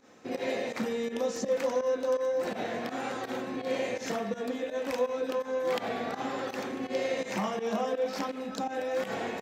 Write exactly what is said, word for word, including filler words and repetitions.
प्रेम से बोलो सब मिल बोलो हर हर शंकर।